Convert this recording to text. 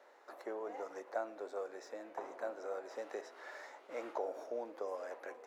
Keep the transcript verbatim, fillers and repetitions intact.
donde tantos adolescentes y tantas adolescentes en conjunto eh, practican.